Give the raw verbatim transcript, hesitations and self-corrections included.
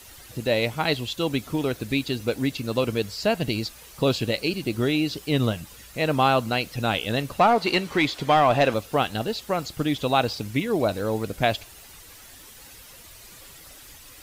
today. Highs will still be cooler at the beaches, but reaching the low to mid-seventies, closer to eighty degrees inland. And a mild night tonight. And then clouds increase tomorrow ahead of a front. Now, this front's produced a lot of severe weather over the past